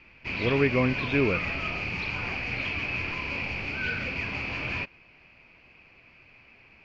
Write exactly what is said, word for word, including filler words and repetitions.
What are we going to do with?